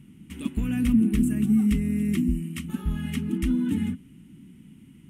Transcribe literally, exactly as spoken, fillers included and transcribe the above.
Tokola gamu gosagi